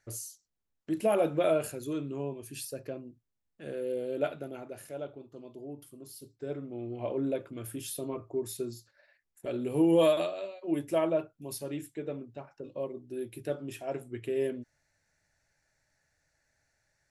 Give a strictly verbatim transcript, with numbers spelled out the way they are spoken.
بس بيطلع لك بقى خازوق ان هو مفيش سكن. آه لا ده انا هدخلك وانت مضغوط في نص الترم، وهقول لك مفيش سمر كورسز. فاللي هو ويطلع لك مصاريف كده من تحت الارض، كتاب مش عارف بكام.